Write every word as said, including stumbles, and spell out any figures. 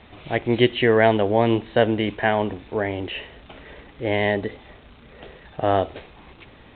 I can get you around the one hundred seventy pound range. And uh,